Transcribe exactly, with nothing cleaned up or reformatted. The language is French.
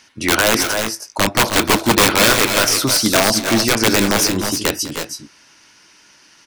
Du reste, comporte beaucoup d'erreurs et passe sous silence plusieurs événements significatifs.